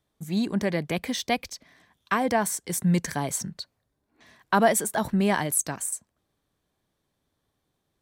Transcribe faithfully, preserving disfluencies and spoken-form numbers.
wie unter der Decke steckt, all das ist mitreißend. Aber es ist auch mehr als das.